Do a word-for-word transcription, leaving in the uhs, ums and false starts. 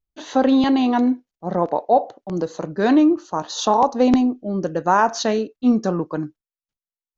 Wetterferieningen roppe op om de fergunning foar sâldwinning ûnder de Waadsee yn te lûken.